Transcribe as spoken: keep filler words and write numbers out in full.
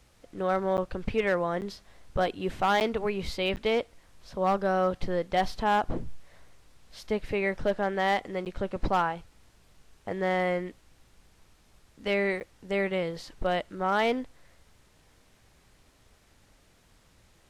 normal computer ones, but you find where you saved it. So I'll go to the desktop, stick figure, click on that, and then you click apply, and then there there it is. But mine